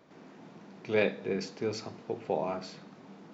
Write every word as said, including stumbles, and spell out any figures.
glad there is still some hope for us